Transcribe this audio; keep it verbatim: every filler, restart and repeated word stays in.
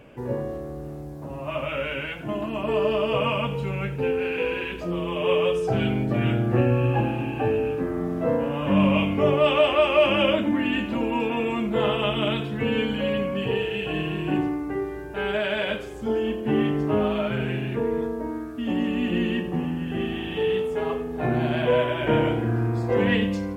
Straight